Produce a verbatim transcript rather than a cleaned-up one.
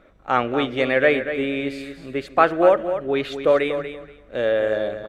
and we generate this, this password, we store it uh,